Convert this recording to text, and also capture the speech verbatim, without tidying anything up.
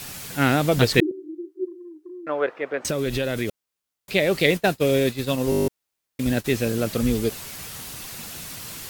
Ah, vabbè, sì. No, perché pensavo che già era arrivato. Ok, ok, intanto ci sono lo in attesa dell'altro amico che